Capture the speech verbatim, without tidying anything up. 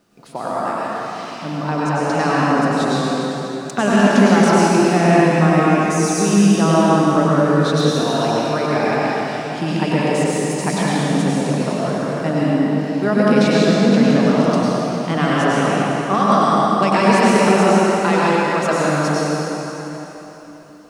far away. Um, I was out of town, I was just out of the country last week, and my sweet young brother, who's just a like, great guy, he, I get this text from him and says, "Feel better." And then we were on vacation, and we drinking a lot, and I was like, uh-uh. Like, I just think I was, I, of course, I was